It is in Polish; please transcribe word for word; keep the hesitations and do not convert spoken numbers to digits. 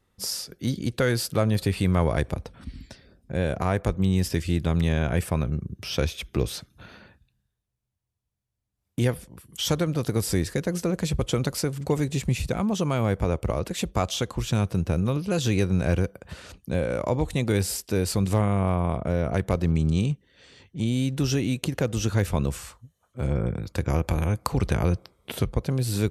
I, I to jest dla mnie w tej chwili mały iPad. A iPad mini jest w tej chwili dla mnie iPhone'em sześć plus. I ja wszedłem do tego stoiska i tak z daleka się patrzyłem, tak sobie w głowie gdzieś mi świta, a może mają iPada Pro, ale tak się patrzę, kurczę, na ten, ten, no leży jeden R, obok niego jest, są dwa iPady mini i duży, i kilka dużych iPhone'ów tego iPada, ale kurde, ale to potem jest